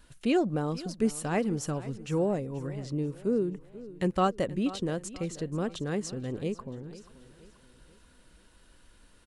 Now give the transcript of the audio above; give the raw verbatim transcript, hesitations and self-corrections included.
The field mouse was beside himself with joy over his new food and thought that beech nuts tasted much nicer than acorns.